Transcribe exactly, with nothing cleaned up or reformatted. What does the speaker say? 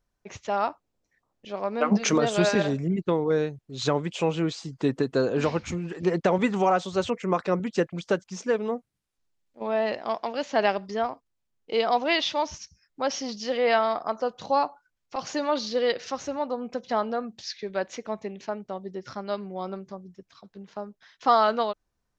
et cetera. Genre même J'avoue que tu m'as devenir... saucé, euh, j'ai limite, en- ouais, j'ai envie de changer aussi. T'es- t'es- t'as, genre, tu as envie de voir la sensation, tu marques un but, il y a tout le stade qui se lève, non? Ouais, en, en vrai, ça a l'air bien. Et en vrai, je pense, moi, si je dirais un, un top trois, forcément, je dirais, forcément, dans mon top, il y a un homme, parce que, bah, tu sais, quand t'es une femme, t'as envie d'être un homme, ou un homme, t'as envie d'être un peu une femme. Enfin, non.